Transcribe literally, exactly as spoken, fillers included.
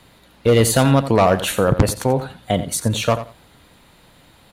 It is somewhat large for a pistol and is constructed